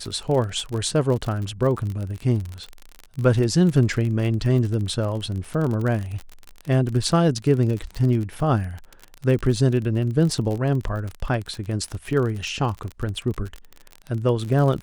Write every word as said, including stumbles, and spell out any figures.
Alex's horse were several times broken by the king's, but his infantry maintained themselves in firm array, and besides giving a continued fire, they presented an invincible rampart of pikes against the furious shock of Prince Rupert, and those gallant